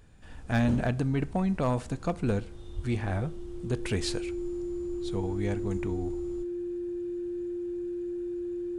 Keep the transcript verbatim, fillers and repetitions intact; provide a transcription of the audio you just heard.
and at the midpoint of the coupler we have the tracer. So we are going to